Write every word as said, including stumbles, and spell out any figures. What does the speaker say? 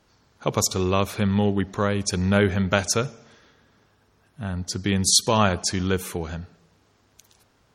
Help us to love him more, we pray, to know him better, and to be inspired to live for him.